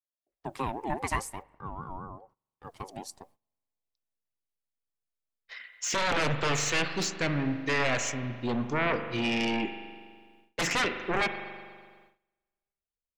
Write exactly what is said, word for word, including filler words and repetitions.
¿Tú qué? ¿Ya empezaste? ¿Qué has visto? Sí, lo empecé justamente hace un tiempo y es que una